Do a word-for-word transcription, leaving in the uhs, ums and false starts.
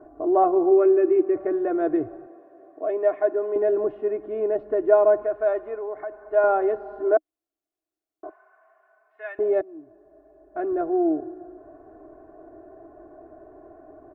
فالله هو الذي تكلم به. وإن أحد من المشركين استجارك فأجره حتى يسمع. ثانيا أنه